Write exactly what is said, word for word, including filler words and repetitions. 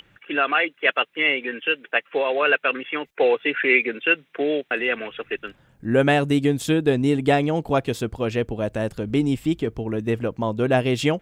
kilomètres qui appartient à Egan Sud. Fait qu'il faut avoir la permission de passer chez Egan Sud pour aller à Mont-Sir-Pléthune. Le maire d'Egan Sud, Neil Gagnon, croit que ce projet pourrait être bénéfique pour le développement de la région.